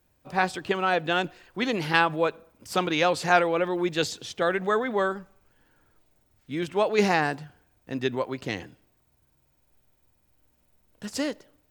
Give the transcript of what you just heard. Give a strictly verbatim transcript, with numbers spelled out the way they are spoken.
Pastor Kim and I have done, we didn't have what somebody else had or whatever. We just started where we were, used what we had, and did what we can. That's it.